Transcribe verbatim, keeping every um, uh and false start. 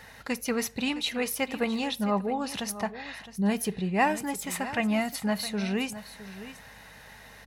и восприимчивость этого нежного возраста, но эти привязанности сохраняются на всю жизнь.